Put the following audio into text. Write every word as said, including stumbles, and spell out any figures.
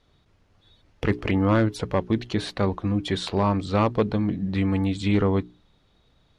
Предпринимаются попытки столкнуть ислам с Западом, демонизировать